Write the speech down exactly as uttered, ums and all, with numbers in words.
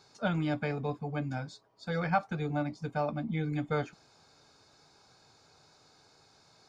It's only available for Windows, so you'll have to do Linux development using a virtual